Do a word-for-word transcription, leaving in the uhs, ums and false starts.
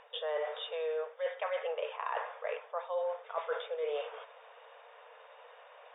to risk everything they had, right, for hope, opportunity.